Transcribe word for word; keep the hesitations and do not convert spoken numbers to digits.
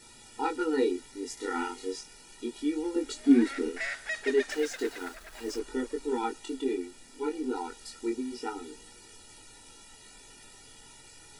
I believe, Mister Artist, if you will excuse me, that a testator has a perfect right to do what he likes with his own.